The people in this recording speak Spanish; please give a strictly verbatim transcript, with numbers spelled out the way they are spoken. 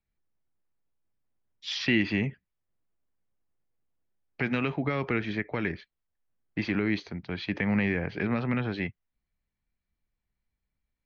Sí, sí. Pues no lo he jugado, pero sí sé cuál es. Y sí lo he visto, entonces sí tengo una idea. Es es más o menos así.